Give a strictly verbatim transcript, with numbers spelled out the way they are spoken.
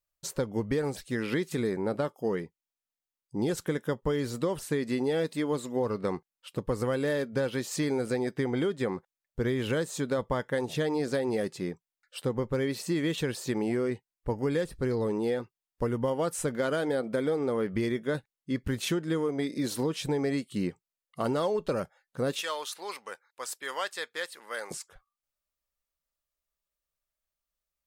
губернских жителей над Окой. Несколько поездов соединяют его с городом, что позволяет даже сильно занятым людям приезжать сюда по окончании занятий, чтобы провести вечер с семьей, погулять при луне, полюбоваться горами отдаленного берега и причудливыми излучинами реки, а на утро, к началу службы, поспевать опять в Энск.